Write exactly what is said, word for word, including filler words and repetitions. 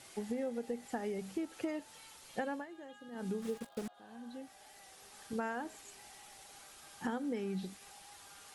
ouvir, eu vou ter que sair aqui, porque era mais essa minha dúvida que ficou tarde. Mas amei,